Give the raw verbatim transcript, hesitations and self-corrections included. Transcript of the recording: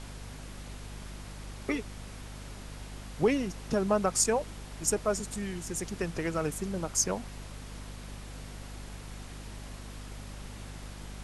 Oui, oui, tellement d'action. Je sais pas si tu, c'est ce qui t'intéresse dans les films, l'action.